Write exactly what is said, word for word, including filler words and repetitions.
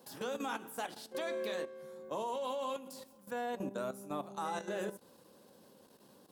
Trümmern, zerstückeln. Und wenn das noch alles